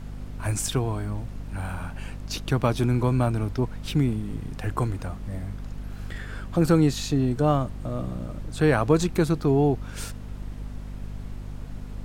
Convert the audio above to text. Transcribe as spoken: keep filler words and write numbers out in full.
안쓰러워요. 아, 지켜봐주는 것만으로도 힘이 될 겁니다. 예. 황성희 씨가 어, 저희 아버지께서도